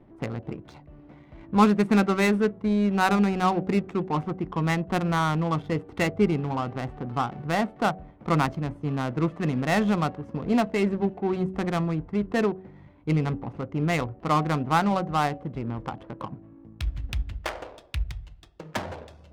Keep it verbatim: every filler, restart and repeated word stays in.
cele priče. Možete se nadovezati naravno i na ovu priču, poslati komentar na nula šest četiri nula dva nula dva dva nula nula, pronaći nas i na društvenim mrežama, tu smo i na Facebooku, Instagramu i Twitteru, ili nam poslati mail program dva nula dva at gmail tačka com.